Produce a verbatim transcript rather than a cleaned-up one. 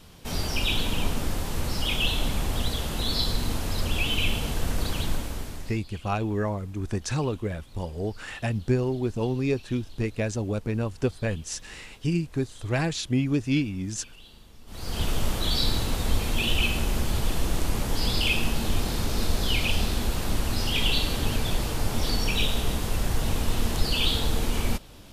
Think if I were armed with a telegraph pole, and Bill with only a toothpick as a weapon of defense, he could thrash me with ease.